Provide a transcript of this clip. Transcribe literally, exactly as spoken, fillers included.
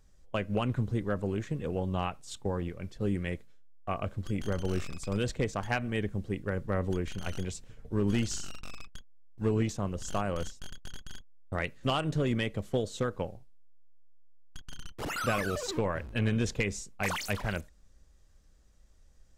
like one complete revolution, it will not score you until you make uh, a complete revolution. So in this case, I haven't made a complete re revolution. I can just release release on the stylus. All right, not until you make a full circle that it will score it. And in this case, I, I kind of